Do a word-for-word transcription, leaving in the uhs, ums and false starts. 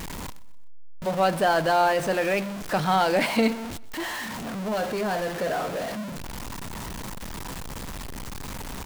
बहुत ज़्यादा ऐसा लग रहा है कहाँ आ गए बहुत ही हालत खराब है।